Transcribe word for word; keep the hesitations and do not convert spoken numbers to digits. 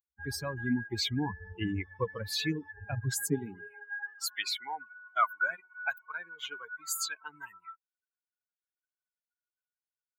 Писал ему письмо и попросил об исцелении. С письмом Авгарь отправил живописца Ананию.